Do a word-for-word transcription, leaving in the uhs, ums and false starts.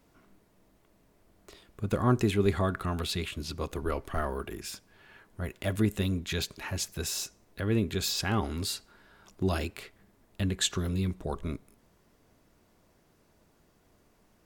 But there aren't these really hard conversations about the real priorities, right? Everything just has this, everything just sounds like an extremely important